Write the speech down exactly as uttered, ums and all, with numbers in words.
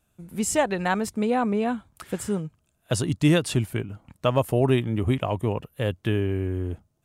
vi ser det nærmest mere og mere for tiden. Altså i det her tilfælde, der var fordelen jo helt afgjort, at, øh,